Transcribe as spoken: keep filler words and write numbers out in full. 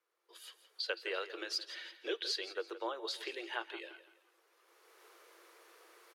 said the alchemist, noticing that the boy was feeling happier.